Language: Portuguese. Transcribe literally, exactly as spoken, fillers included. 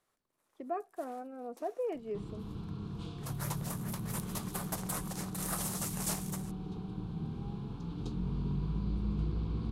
Que bacana, eu não sabia disso.